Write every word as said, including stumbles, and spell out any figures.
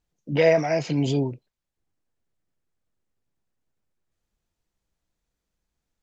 جاية معايا في النزول.